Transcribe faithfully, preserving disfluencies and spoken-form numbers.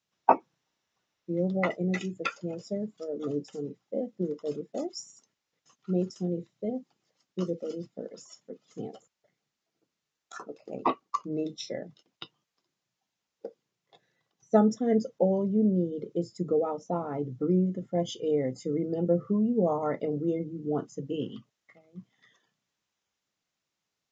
The overall energy for Cancer for May twenty-fifth through the thirty-first. May twenty-fifth through the thirty-first for Cancer. Okay, nature. Sometimes all you need is to go outside, breathe the fresh air, to remember who you are and where you want to be. Okay.